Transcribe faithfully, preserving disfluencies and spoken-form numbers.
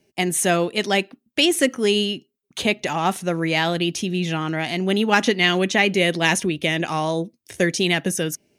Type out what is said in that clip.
And so it like basically kicked off the reality T V genre. And when you watch it now, which I did last weekend, all thirteen episodes,